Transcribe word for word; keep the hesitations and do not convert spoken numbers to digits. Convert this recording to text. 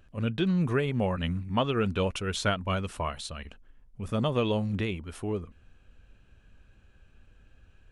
On a dim grey morning, mother and daughter sat by the fireside, with another long day before them.